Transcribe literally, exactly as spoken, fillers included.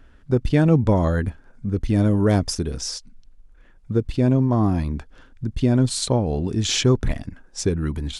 the piano bard, the piano rhapsodist. The piano mind, the piano soul is Chopin, said Rubinstein.